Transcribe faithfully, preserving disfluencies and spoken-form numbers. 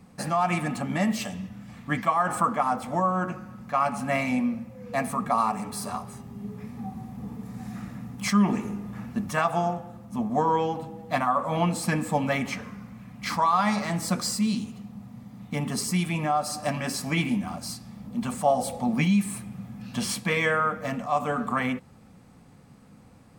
Not even to mention regard for God's word, God's name, and for God himself. Truly, the devil, the world, and our own sinful nature try and succeed in deceiving us and misleading us into false belief, despair, and other great